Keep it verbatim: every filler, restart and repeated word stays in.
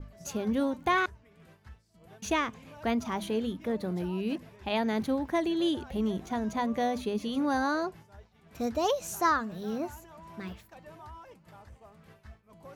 潜入大下观察水里各种的鱼，还要拿出乌克丽丽陪你唱唱歌学习英文哦。Today's song is My